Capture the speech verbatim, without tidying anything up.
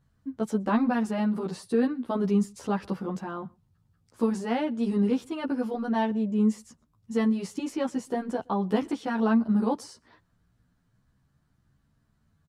dat ze dankbaar zijn voor de steun van de dienst Slachtofferonthaal. Voor zij die hun richting hebben gevonden naar die dienst, zijn de justitieassistenten al dertig jaar lang een rots